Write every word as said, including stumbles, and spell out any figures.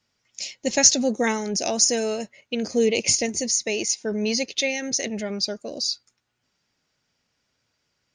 The festival grounds also include extensive space for music jams and drum circles.